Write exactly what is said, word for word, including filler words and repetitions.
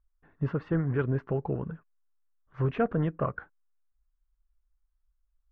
не совсем верно истолкованы. Звучат они так.